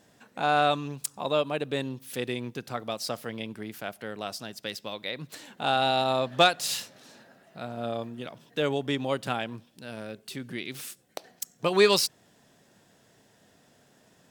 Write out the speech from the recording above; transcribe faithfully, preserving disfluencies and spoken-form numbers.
Um, although it might have been fitting to talk about suffering and grief after last night's baseball game. Uh, but, um, you know, there will be more time uh, to grieve. But we will...